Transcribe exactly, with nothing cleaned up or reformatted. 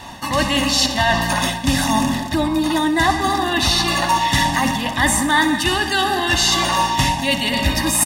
خودش کرد. میخوام دنیا نباشه اگه از من جدا شه، یه دل تو